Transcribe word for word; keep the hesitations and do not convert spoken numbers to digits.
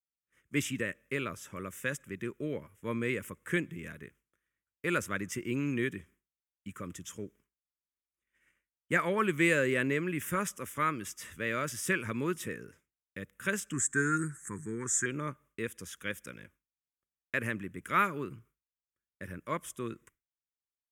hvis I da ellers holder fast ved det ord, hvormed jeg forkyndte jer det. Ellers var det til ingen nytte, I kom til tro. Jeg overleverede jer nemlig først og fremmest, hvad jeg også selv har modtaget, at Kristus døde for vores synder efter skrifterne, at han blev begravet, at han opstod